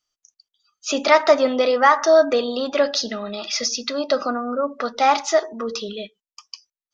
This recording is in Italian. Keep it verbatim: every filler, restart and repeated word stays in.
Si tratta di un derivato dell'idrochinone, sostituito con un gruppo terz butile.